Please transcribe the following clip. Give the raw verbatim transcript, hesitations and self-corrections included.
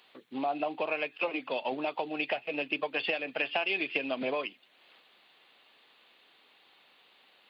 manda un correo electrónico o una comunicación del tipo que sea al empresario diciendo me voy.